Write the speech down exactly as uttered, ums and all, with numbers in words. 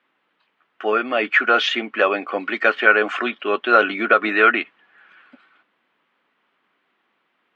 Poema itxura sinple hauen konplikazioaren fruitu ote da lilurabide hori?